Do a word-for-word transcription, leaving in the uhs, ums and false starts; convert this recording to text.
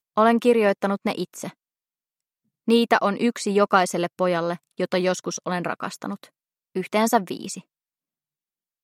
Olen kirjoittanut ne itse. Niitä on yksi jokaiselle pojalle, jota joskus olen rakastanut. Yhteensä viisi.